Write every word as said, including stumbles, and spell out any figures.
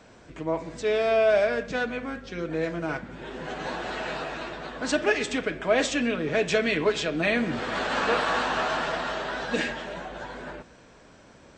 You come up and say, uh, Jimmy, what's your name and that? It's a pretty stupid question, really. Hey, Jimmy, what's your name?